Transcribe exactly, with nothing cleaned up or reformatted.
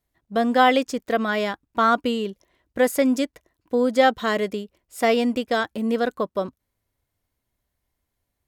ബംഗാളി ചിത്രമായ പാപിയിൽ പ്രൊസെൻജിത്ത്, പൂജ ഭാരതി, സയന്തിക എന്നിവർക്കൊപ്പം